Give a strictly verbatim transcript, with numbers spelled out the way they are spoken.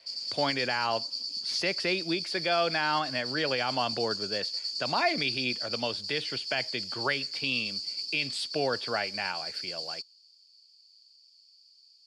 pointed out six, eight weeks ago now, and that really I'm on board with this. The Miami Heat are the most disrespected great team in sports right now, I feel like.